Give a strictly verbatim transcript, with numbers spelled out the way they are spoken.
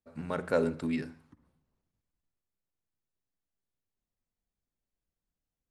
marcado en tu vida?